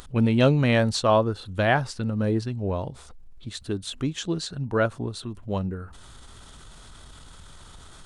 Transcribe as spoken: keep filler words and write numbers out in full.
When the young man saw this vast and amazing wealth, he stood speechless and breathless with wonder.